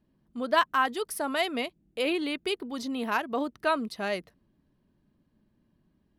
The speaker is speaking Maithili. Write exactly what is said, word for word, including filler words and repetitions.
मुदा आजुक समयमे एहि लिपिक बुझनिहार बहुत कम छथि।